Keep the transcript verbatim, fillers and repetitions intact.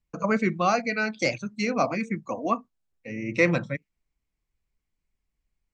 có mấy phim mới cái nó chẹt xuất chiếu vào mấy cái phim cũ á, thì cái mình phải